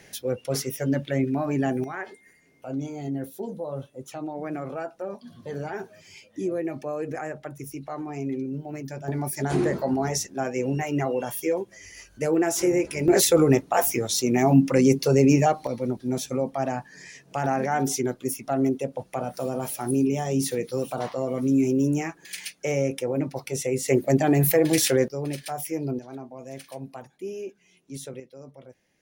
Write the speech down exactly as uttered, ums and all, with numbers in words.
su exposición de Playmobil anual. También en el fútbol echamos buenos ratos, ¿verdad? Y bueno, pues hoy participamos en un momento tan emocionante como es la de una inauguración de una sede que no es solo un espacio, sino es un proyecto de vida, pues bueno, no solo para, para Argan, sino principalmente pues para todas las familias y sobre todo para todos los niños y niñas eh, que bueno, pues que se, se encuentran enfermos y sobre todo un espacio en donde van a poder compartir y sobre todo pues